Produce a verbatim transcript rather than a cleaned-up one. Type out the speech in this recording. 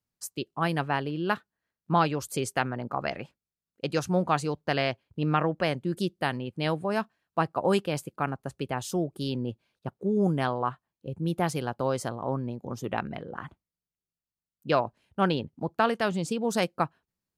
aina välillä. Mä oon just siis tämmöinen kaveri. Että jos mun kanssa juttelee, niin mä rupean tykittämään niitä neuvoja, vaikka oikeasti kannattaisi pitää suu kiinni ja kuunnella, että mitä sillä toisella on niin kuin sydämellään. Joo, no niin, mutta tämä oli täysin sivuseikka.